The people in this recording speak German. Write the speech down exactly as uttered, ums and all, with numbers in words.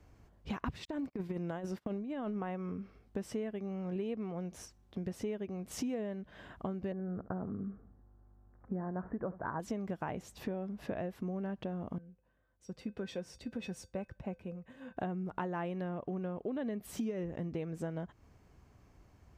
ja, Abstand gewinnen, also von mir und meinem bisherigen Leben und den bisherigen Zielen und bin ähm, ja, nach Südostasien gereist für, für elf Monate und so typisches, typisches Backpacking, ähm, alleine, ohne, ohne ein Ziel in dem Sinne.